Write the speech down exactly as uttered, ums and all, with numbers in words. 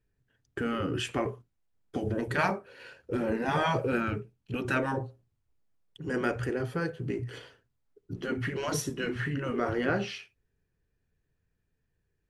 Que je parle pour mon cas. Euh, là, euh, notamment, même après la fac, mais depuis moi, c'est depuis le mariage.